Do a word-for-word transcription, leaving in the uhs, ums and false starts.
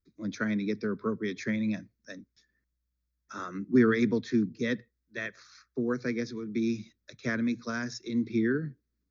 when trying to get their appropriate training. And, and um, we were able to get that fourth, I guess it would be, academy class in Pierre